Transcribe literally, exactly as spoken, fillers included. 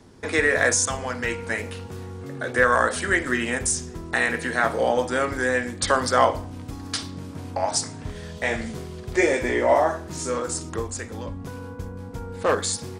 As someone may think, there are a few ingredients, and if you have all of them, then it turns out awesome. And there they are, so let's go take a look. First,